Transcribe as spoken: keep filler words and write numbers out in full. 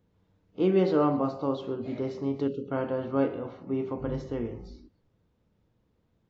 Areas around bus stops will be designated to prioritise right of way for pedestrians.